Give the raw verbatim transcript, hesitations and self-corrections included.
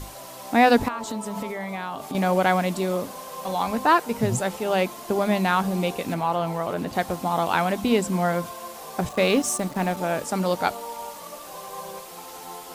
my other passions and figuring out, you know, what I want to do along with that, because I feel like the women now who make it in the modeling world and the type of model I want to be is more of a face and kind of a someone to look up